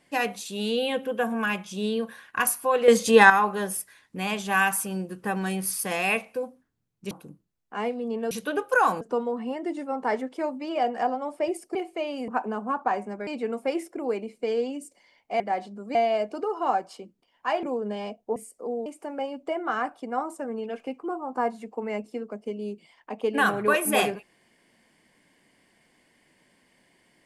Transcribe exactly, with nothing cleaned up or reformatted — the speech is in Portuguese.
tudo arrumadinho, as folhas de algas, né, já assim do tamanho certo, de, Ai, menina, de tudo eu pronto. tô morrendo de vontade. O que eu vi, é- ela não fez cru, ele fez. Não, o rapaz, na verdade, não fez cru, ele fez, é verdade, do é, tudo hot. Aí, cru, né? O, o, fez também o temaki. Nossa, menina, eu fiquei com uma vontade de comer aquilo com aquele, aquele Não, molho, pois molho é.